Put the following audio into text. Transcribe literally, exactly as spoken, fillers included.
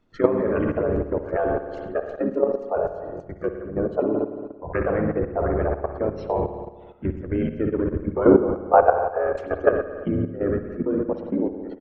que realiza la Dirección General de Distintos Centros para el Servicio de Servicio de Salud. Concretamente, esta primera actuación son quince mil ciento veinticinco euros para eh, financiar quince, veinticinco dispositivos